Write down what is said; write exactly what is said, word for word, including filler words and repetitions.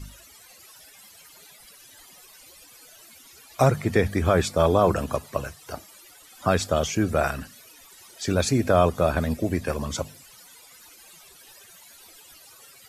Arkkitehti haistaa laudankappaletta. Haistaa syvään, sillä siitä alkaa hänen kuvitelmansa.